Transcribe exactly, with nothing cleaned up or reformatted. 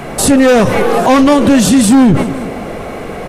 Seigneur, au nom de Jésus,